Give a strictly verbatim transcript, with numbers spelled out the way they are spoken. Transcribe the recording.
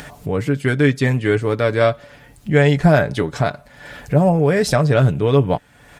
我是绝对坚决说大家愿意看就看。然后我也想起来很多的网